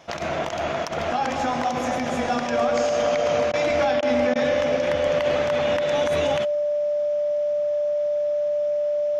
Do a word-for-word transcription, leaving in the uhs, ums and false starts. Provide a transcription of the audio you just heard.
Tarih Şam'dan sizi selamlıyor. Beni kalbinde.